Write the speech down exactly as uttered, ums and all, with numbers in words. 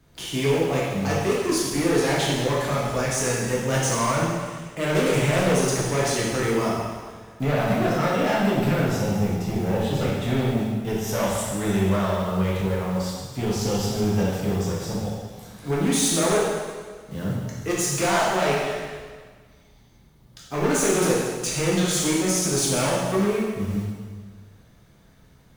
keel. Like, I think this beer is actually more complex than it lets on, and I think it handles its complexity pretty well. Yeah, I think that's, I, yeah, I think kind of the same thing too, right? It's just like doing itself really well in a way to where it almost feels so smooth that it feels like simple. When you smell it, yeah, it's got like, I want to say there's a tinge of sweetness to the smell for me. Mm-hmm.